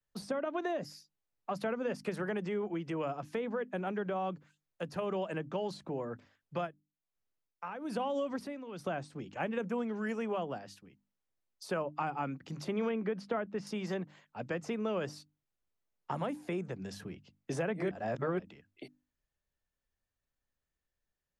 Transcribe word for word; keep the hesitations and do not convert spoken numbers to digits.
Start off with this. I'll start off with this because we're going to do, we do a, a favorite, an underdog, a total, and a goal score. But I was all over Saint Louis last week. I ended up doing really well last week. So I, I'm continuing good start this season. I bet Saint Louis. I might fade them this week. Is that a good idea?